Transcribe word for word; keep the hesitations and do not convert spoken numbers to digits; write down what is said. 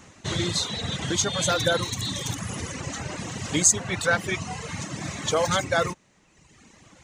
police Vishwaprasad గారు, DCP traffic Chauhan గారు,